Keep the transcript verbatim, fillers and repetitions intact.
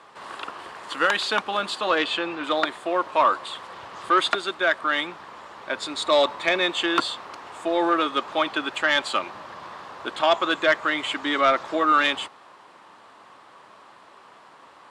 It's a very simple installation. There's only four parts. First is a deck ring that's installed ten inches forward of the point of the transom. The top of the deck ring should be about a quarter inch